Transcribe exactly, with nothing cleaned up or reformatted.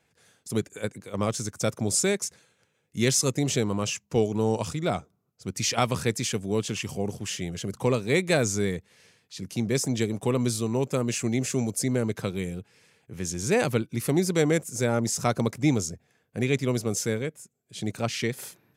זאת אומרת, אמרת שזה קצת כמו סקס, יש סרטים שהם ממש פורנו אכילה. זאת אומרת, תשעה וחצי שבועות של שחרור חושים. יש שם את כל הרגע הזה של קים בסינג'ר עם כל המזונות המשונים שהוא מוציא מהמקרר, וזה זה, אבל לפעמים זה באמת, זה המשחק המקדים הזה. אני ראיתי לא מזמן סרט שנקרא שף,